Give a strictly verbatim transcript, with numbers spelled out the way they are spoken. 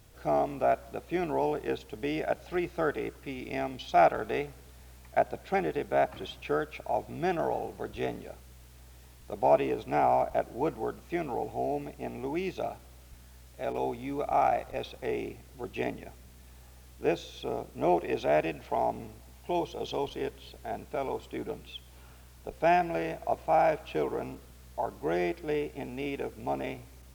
come that the funeral is to be at three thirty p m Saturday at the Trinity Baptist Church of Mineral, Virginia. The body is now at Woodward Funeral Home in Louisa, L O U I S A, Virginia. This uh, note is added from close associates and fellow students. The family of five children are greatly in need of money